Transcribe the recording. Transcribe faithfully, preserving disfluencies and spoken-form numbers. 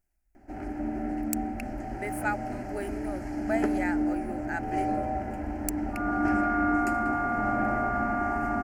Befakumbuenyo kpɛɛya ɔyɔ ablɛmi.